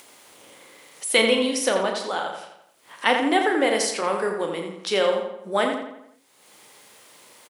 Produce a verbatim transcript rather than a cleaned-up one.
Sending you so much love. I've never met a stronger woman, Jill. One